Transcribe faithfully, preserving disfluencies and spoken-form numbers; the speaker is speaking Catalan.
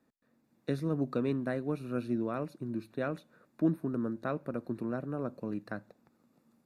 És l'abocament d'aigües residuals industrials punt fonamental per a controlar-ne la qualitat.